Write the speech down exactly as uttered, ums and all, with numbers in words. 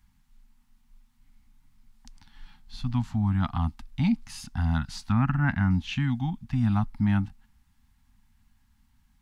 Så då får jag att x är större än tjugo delat med